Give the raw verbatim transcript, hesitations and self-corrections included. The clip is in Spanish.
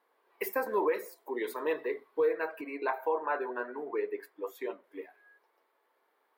Estas nubes, curiosamente, pueden adquirir la forma de una nube de explosión nuclear.